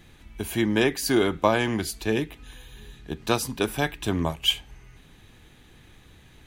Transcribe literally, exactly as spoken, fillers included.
If he makes you a buying mistake, it doesn't affect him much.